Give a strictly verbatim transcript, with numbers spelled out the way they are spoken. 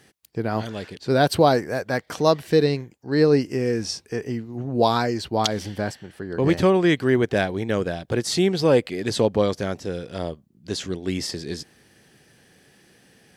You know, I like it. So that's why that, that club fitting really is a, a wise, wise investment for your well, game. Well, we totally agree with that. We know that. But it seems like this all boils down to uh, this release is, is